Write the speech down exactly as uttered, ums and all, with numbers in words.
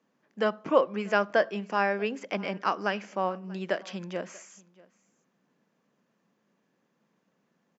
The probe resulted in firings and an outline for needed changes.